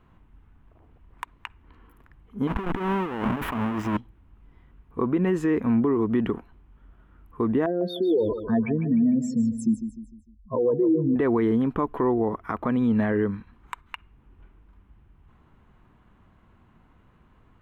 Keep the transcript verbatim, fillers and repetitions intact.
Nnipa biara wɔ mfahodzi. Obi ne dze mbor obi do. Obiara nso wɔ adwene ne nyansa nti, ɔwɔ dɛ wohu dɛ wɔyɛ nyimpa kor wɔ akwan nyinara mu.